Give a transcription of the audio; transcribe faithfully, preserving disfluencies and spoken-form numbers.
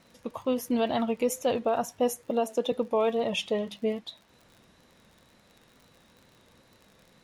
begrüßen, wenn ein Register über asbestbelastete Gebäude erstellt wird.